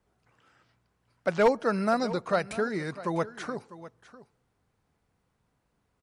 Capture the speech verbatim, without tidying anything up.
But those are none of the criteria for what's true.